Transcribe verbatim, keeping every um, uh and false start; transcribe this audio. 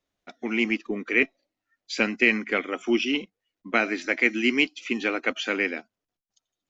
un límit concret, s'entén que el refugi va des d'aquest límit fins a la capçalera.